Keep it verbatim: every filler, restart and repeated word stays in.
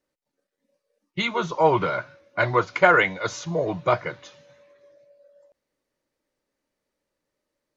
He was older and was carrying a small bucket.